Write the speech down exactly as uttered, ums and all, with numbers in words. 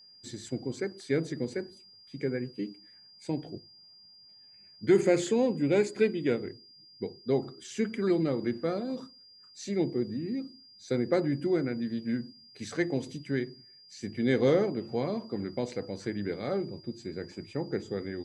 C'est son concept, c'est un de ses concepts psychanalytiques centraux. De façon, du reste, très bigarrée. Bon, donc, ce que l'on a au départ, si l'on peut dire, ce n'est pas du tout un individu qui serait constitué. C'est une erreur de croire, comme le pense la pensée libérale, dans toutes ses acceptions, qu'elle soit néo